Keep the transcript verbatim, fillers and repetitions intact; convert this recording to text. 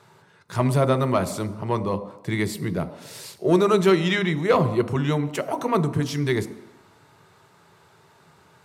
감사하다는 말씀 한 번 더 드리겠습니다. 오늘은 저 일요일이고요. 예, 볼륨 조금만 높여주시면 되겠습니다.